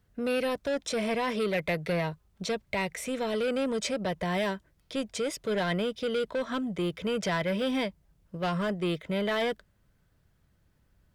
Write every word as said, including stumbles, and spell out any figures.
मेरा तो चेहरा ही लटक गया जब टैक्सी वाले ने मुझे बताया कि जिस पुराने किले को हम देखने जा रहे हैं, वहाँ देखने लायक